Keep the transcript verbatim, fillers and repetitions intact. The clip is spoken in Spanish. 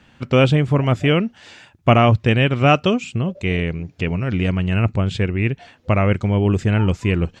toda esa información para obtener datos, ¿no? Que, que bueno, el día de mañana nos puedan servir para ver cómo evolucionan los cielos.